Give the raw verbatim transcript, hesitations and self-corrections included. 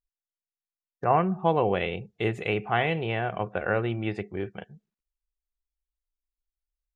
Don Holloway is a pioneer of the early music movement.